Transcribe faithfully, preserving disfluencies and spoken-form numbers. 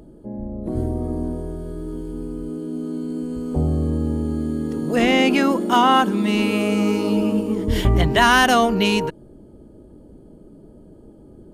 The way you are to me, and I don't need the